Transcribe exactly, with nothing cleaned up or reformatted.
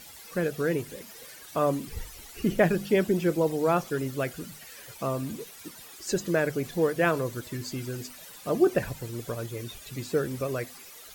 credit for anything. Um, he had a championship level roster, and he's like um, systematically tore it down over two seasons uh, with the help of LeBron James, to be certain. But like